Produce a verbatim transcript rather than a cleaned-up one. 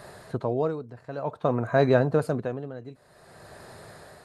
تطوري وتدخلي اكتر من حاجه. يعني انت مثلا بتعملي مناديل